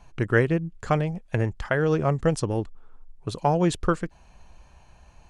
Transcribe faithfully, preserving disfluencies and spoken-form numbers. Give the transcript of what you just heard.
Degraded, cunning, and entirely unprincipled, was always perfect